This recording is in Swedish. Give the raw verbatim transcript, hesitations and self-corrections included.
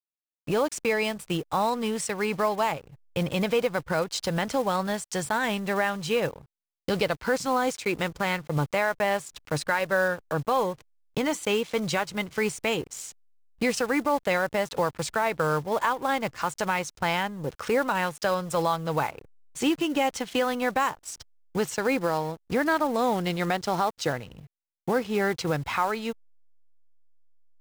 You'll experience the all-new Cerebral Way, an innovative approach to mental wellness designed around you. You'll get a personalized treatment plan from a therapist, prescriber, or both in a safe and judgment-free space. Your cerebral therapist or prescriber will outline a customized plan with clear milestones along the way, so you can get to feeling your best. With Cerebral, you're not alone in your mental health journey. We're here to empower you